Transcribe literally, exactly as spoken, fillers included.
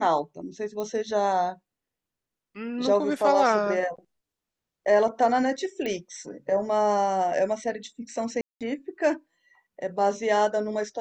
Nauta. Não sei se você já, Hum, já Nunca ouviu ouvi falar sobre falar. ela. Ela tá na Netflix. É uma, é uma série de ficção científica, é baseada numa história